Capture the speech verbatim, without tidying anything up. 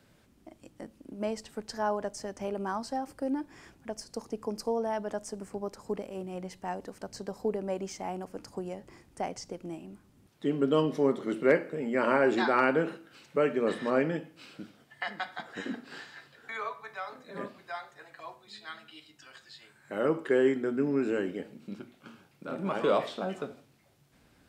het meeste vertrouwen dat ze het helemaal zelf kunnen. Maar dat ze toch die controle hebben dat ze bijvoorbeeld de goede eenheden spuiten of dat ze de goede medicijnen of het goede tijdstip nemen. Tim, bedankt voor het gesprek. Je haar zit ja. aardig, beetje als mijne. U ook bedankt, u ook bedankt en ik hoop u snel een keertje terug te zien. Oké, okay, dat doen we zeker. Nou, dan mag je afsluiten.